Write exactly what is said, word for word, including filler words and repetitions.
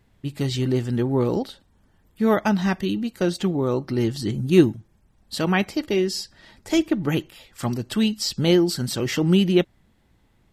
because you live in the world. You're unhappy because the world lives in you. So my tip is, take a break from the tweets, mails and social media.